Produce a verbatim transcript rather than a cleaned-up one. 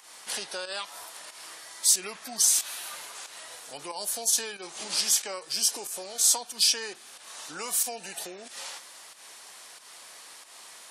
critère, c'est le pouce. On doit enfoncer le pouce jusqu'à, jusqu'au fond, sans toucher le fond du trou.